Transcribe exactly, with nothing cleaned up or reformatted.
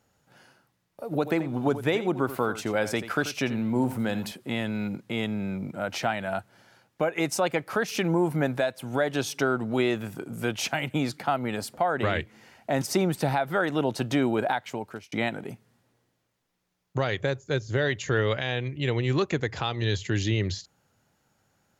what they what they would refer to as a Christian movement in in uh, China. But it's like a Christian movement that's registered with the Chinese Communist Party, right, and seems to have very little to do with actual Christianity. Right. That's that's very true. And, you know, when you look at the communist regimes,